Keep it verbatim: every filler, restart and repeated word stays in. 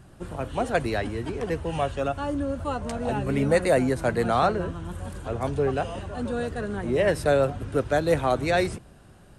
फातिमा साडी आई है जी, ये देखो माशाल्लाह आज नूर फातिमा भी आज वलीमे ते आई है साडे नाल अल्हम्दुलिल्लाह एंजॉय करन आई। यस पहले हादिया आई